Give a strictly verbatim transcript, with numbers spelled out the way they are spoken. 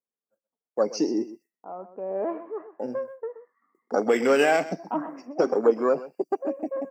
Quảng Trị. Ok. Quảng Bình luôn nhá. Okay. Quảng Bình luôn.